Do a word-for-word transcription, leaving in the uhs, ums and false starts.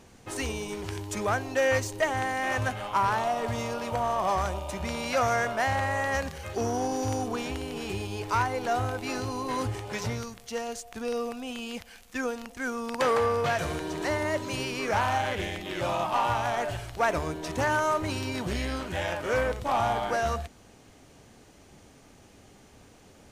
Seem to understand, I really want to be your man. Ooh-wee, I love you, 'cause you just thrill me through and through. Oh, why don't you let me ride into your heart? Why don't you tell me we'll never part? Well,